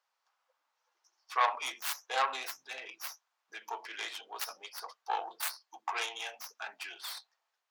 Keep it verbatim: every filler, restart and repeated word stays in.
From its earliest days, the population was a mix of Poles, Ukrainians, and Jews.